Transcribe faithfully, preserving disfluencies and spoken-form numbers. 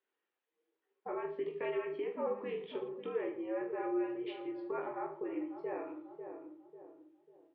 Abasirikare bakekwaho kwica umuturage bazaburanishirizwa ahakorewe icyaha